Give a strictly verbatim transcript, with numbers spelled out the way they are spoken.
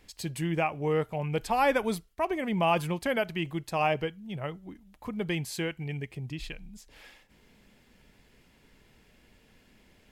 to do that work on the tyre that was probably going to be marginal. Turned out to be a good tyre, but, you know, we couldn't have been certain in the conditions.